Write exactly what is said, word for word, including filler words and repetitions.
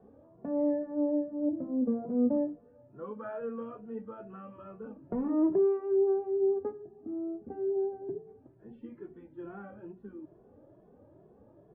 Nobody loved me but my mother. And she could be jiving too.